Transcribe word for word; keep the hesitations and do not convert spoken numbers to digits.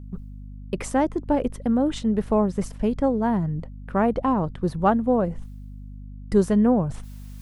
excited by its emotion before this fatal land, cried out with one voice, "To the north!"